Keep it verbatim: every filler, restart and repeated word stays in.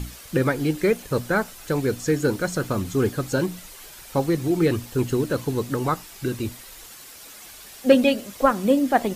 đẩy mạnh liên kết, hợp tác trong việc xây dựng các sản phẩm du lịch hấp dẫn. Phóng viên Vũ Miền, thường trú tại khu vực Đông Bắc đưa tin. Bình Định, Quảng Ninh và thành